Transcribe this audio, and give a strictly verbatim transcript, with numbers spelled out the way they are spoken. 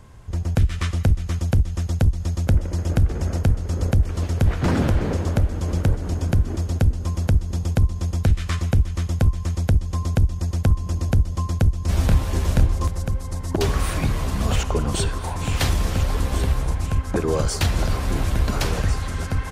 Pero hasta